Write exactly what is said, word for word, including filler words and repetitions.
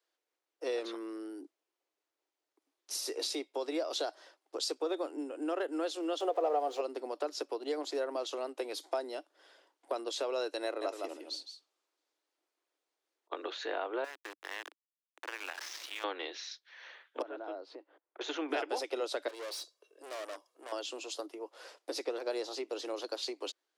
Eh, sí, sí, podría, o sea, pues se puede, no, no, es, no es una palabra malsonante como tal, se podría considerar malsonante en España cuando se habla de tener relaciones. relaciones. Cuando se habla de tener relaciones. Bueno, nada, sí. ¿Esto es un verbo? No, pensé que lo sacarías. No, no, no, es un sustantivo. Pensé que lo sacarías así, pero si no lo sacas así, pues